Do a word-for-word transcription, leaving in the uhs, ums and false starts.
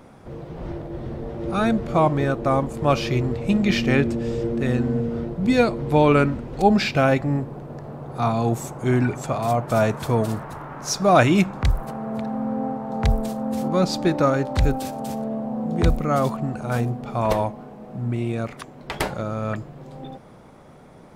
Ein paar mehr Dampfmaschinen hingestellt, denn wir wollen umsteigen auf Ölverarbeitung zwei. Was bedeutet, wir brauchen ein paar mehr äh,